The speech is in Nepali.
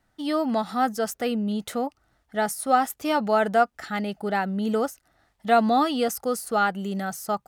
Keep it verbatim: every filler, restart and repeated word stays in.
यो मह जस्तै मिठो र स्वास्थ्यवर्धक खानेकुरा मिलोस् र म यसको स्वाद लिन सकूँ।